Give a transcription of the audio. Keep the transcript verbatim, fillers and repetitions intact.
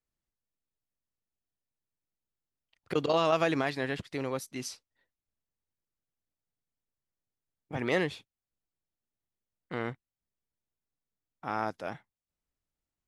Porque o dólar lá vale mais, né? Eu já escutei um negócio desse. Vale menos? Hum. Ah, tá.